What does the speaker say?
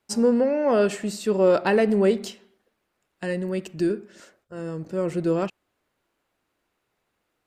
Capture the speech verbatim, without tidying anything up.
En ce moment, euh, je suis sur euh, Alan Wake, Alan Wake deux, euh, un peu un jeu d'horreur.